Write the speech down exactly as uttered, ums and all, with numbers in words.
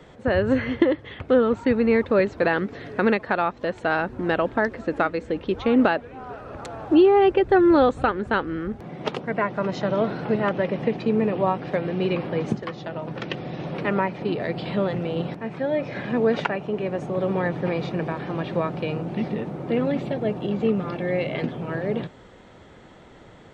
It says little souvenir toys for them. I'm gonna cut off this uh, metal part because it's obviously a keychain, but yeah, get them a little something something. We're back on the shuttle. We had like a fifteen minute walk from the meeting place to the shuttle, and my feet are killing me. I feel like I wish Viking gave us a little more information about how much walking. They did. They only said like easy, moderate, and hard.